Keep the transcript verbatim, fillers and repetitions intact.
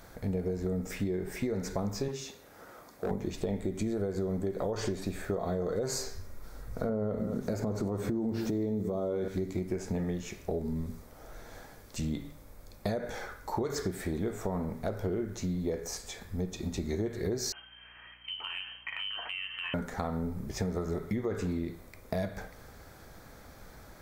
in der Version vier Punkt vierundzwanzig. Und ich denke, diese Version wird ausschließlich für iOS äh, erstmal zur Verfügung stehen, weil hier geht es nämlich um die App-Kurzbefehle von Apple, die jetzt mit integriert ist. Man kann beziehungsweise über die App